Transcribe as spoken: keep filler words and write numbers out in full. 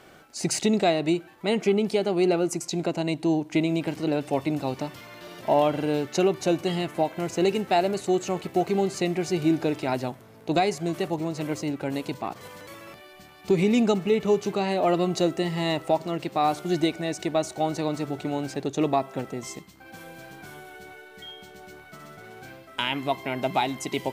Sixteen का है अभी, मैंने ट्रेनिंग किया था वही लेवल सिक्सटीन का था, नहीं तो ट्रेनिंग नहीं करता तो लेवल फोर्टीन का होता। और चलो अब चलते हैं फॉकनर से, लेकिन पहले मैं सोच रहा हूँ कि पोकेमॉन सेंटर से हील करके आ जाऊँ। तो गाइस मिलते हैं पोकेमॉन सेंटर से हील करने के बाद। तो हीलिंग कंप्लीट हो चुका है और अब हम चलते हैं फॉकनर के पास। मुझे देखना है इसके पास कौन से कौन से पोकेमॉन है, तो चलो बात करते हैं इससे। I am Faulkner the wild city